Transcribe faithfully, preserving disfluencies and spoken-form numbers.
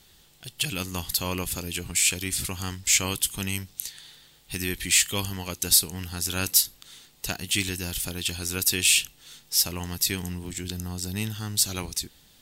عجل الله تعالی فرجه الشریف رو هم شاد کنیم. هدیه به پیشگاه مقدس اون حضرت، تعجیل در فرج حضرتش، سلامتی اون وجود نازنین هم صلواتی